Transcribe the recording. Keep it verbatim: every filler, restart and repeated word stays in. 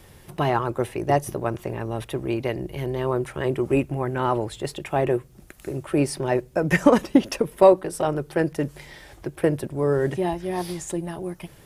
Biography, that's the one thing I love to read, and, and now I'm trying to read more novels just to try to increase my ability to focus on the printed, the printed word. Yeah, you're obviously not working.